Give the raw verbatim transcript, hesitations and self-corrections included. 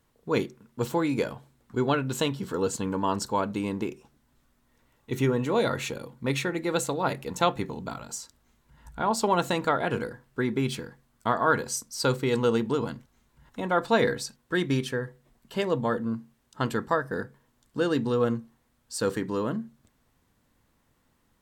Wait, before you go, we wanted to thank you for listening to Mon Squad D and D. If you enjoy our show, make sure to give us a like and tell people about us. I also want to thank our editor, Bree Beecher, our artists, Sophie and Lily Bluen, and our players, Bree Beecher, Caleb Martin, Hunter Parker, Lily Bluen, Sophie Bluen,